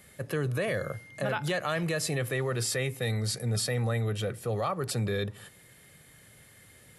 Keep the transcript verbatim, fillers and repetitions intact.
They're there. And I, yet I'm guessing if they were to say things in the same language that Phil Robertson did,